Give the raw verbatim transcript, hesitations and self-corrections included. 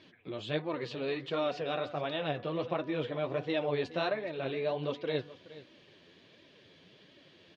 Lo sé porque se lo he dicho a Segarra esta mañana. De todos los partidos que me ofrecía Movistar en la Liga uno dos tres